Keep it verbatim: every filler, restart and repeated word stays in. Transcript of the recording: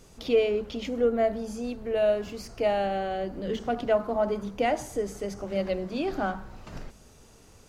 qui, est, qui joue l'homme invisible jusqu'à... Je crois qu'il est encore en dédicace, c'est ce qu'on vient de me dire.